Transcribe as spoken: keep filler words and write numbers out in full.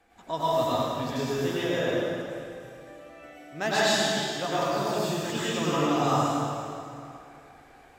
Enfin, plus de frayeur. Magie, leur rencontre se prit dans le noir.